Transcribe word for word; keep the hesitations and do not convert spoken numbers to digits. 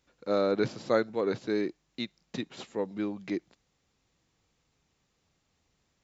uh there's a signboard that say eat tips from Bill-Gates